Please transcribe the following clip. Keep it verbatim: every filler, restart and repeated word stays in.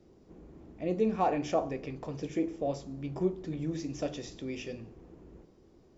Anything hard and sharp that can concentrate force would be good to use in such a situation